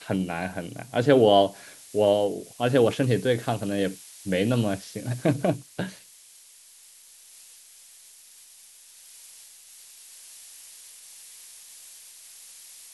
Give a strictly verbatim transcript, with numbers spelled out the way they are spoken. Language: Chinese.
很难很难，而且我我而且我身体对抗可能也没那么行。